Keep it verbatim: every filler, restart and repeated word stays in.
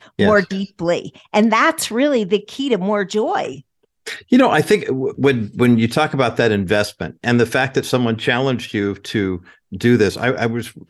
yes. more deeply. And that's really the key to more joy. You know, I think when when you talk about that investment and the fact that someone challenged you to do this, I, I was